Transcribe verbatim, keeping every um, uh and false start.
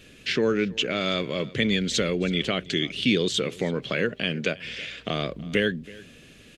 shortage of opinions uh, when you talk to Heels, a former player, and uh, uh, very